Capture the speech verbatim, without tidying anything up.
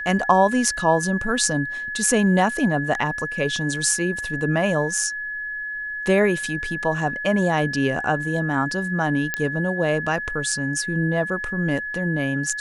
and all these calls in person, to say nothing of the applications received through the mails. Very few people have any idea of the amount of money given away by persons who never permit their names